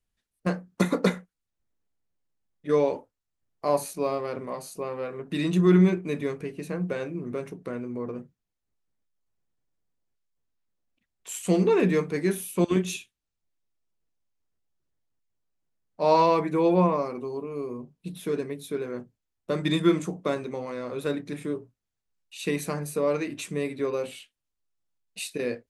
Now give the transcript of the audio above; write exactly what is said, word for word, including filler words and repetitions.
Yo, asla verme, asla verme. Birinci bölümü ne diyorsun peki sen? Beğendin mi? Ben çok beğendim bu arada. Sonunda ne diyorsun peki? Sonuç. Aa, bir de o var. Doğru. Hiç söyleme, hiç söyleme. Ben birinci bölümü çok beğendim ama ya. Özellikle şu şey sahnesi vardı ya, içmeye gidiyorlar. İşte